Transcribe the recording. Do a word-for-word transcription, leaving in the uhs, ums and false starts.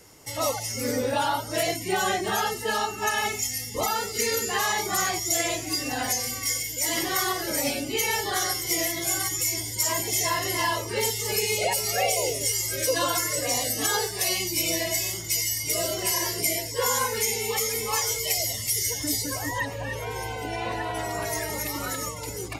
Oh, Rudolph, with your nose so bright, won't you guide my sleigh tonight? And all the reindeer loved him, and they shouted out with glee, Rudolph the red-nosed reindeer, you'll have victory.